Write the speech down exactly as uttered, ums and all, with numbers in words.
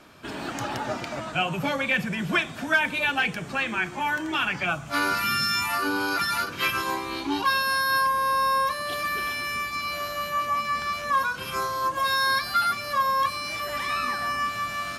Now, before we get to the whip cracking, I'd like to play my harmonica.